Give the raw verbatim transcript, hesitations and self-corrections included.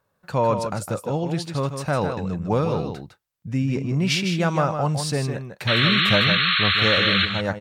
records as the oldest hotel in the world. The Nishiyama Onsen Kainkan, located in Hayakawa